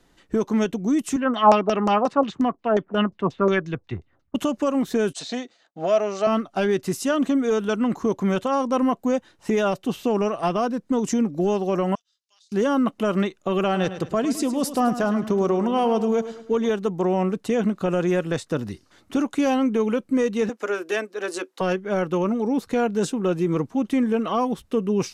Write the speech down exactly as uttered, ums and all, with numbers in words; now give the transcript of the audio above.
hökümeti güýç bilen agdarmaga çalışmakda aýplanyp tosag edilipdi. Bu toparyň sözçüsi Varujan Avetisyan kim özleriniň hökümeti agdarmak we syýasy tutsaglar azad etmek üçin gozgolany başlaýanlyklaryny ygran etdi. Polisiýa bu stansiýanyň töweregini gawady we ol ýerde bronly tehnikalar ýerleşdirdi. Türkiýanyň döwlet mediýasy prezident Recep Tayyip Erdoganyň Rus kardeşi Vladimir Putin bilen awgustda duş